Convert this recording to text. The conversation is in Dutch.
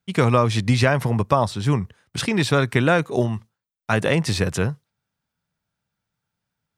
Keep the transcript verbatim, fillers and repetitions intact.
Pico-horloges die zijn voor een bepaald seizoen. Misschien is het wel een keer leuk om uiteen te zetten